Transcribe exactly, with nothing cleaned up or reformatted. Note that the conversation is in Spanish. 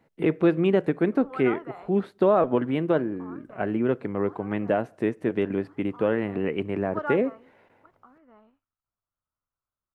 Eh, pues mira, te cuento que justo ah, volviendo al, al libro que me recomendaste, este de lo espiritual en el, en el arte,